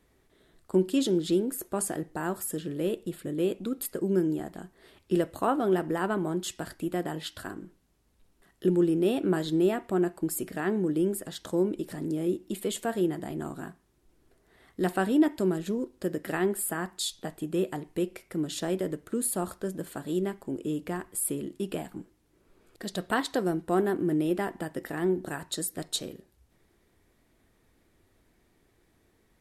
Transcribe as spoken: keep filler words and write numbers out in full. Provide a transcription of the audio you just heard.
Con chischengigs possa il paur segeler i flaler duts da ungangnada e la provan la blava monch partida dal stram. Il muliner magnea pona con si gran mulins a strom i graniei i fes farina dainora. La farina tomaju te de gran sac dat ide al pec che maschaida de plus sortes de farina con ega, sel i germ. Questa pasta van pona moneda da de gran braches da cel.